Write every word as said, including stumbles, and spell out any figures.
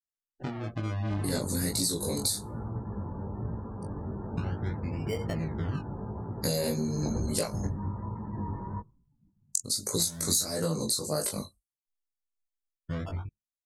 Ja, woher die so kommt. Ähm, ja. Also Pos Poseidon und so weiter.